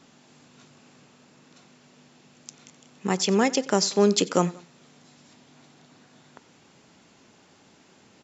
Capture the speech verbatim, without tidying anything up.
математика с лунтиком